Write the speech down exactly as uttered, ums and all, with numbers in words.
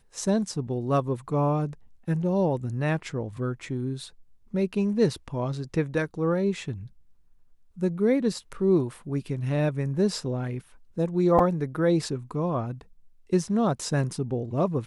sensible love of God, and all the natural virtues, making this positive declaration: "The greatest proof we can have in this life that we are in the grace of God is not sensible love of